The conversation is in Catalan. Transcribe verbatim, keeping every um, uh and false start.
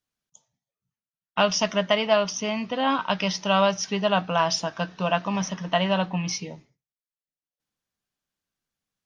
El secretari del centre a què es troba adscrita la plaça, que actuarà com a secretari de la comissió.